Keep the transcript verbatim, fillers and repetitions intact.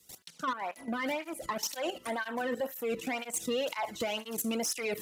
Hi, my name is Ashley and I'm one of the food trainers here at Jamie's Ministry of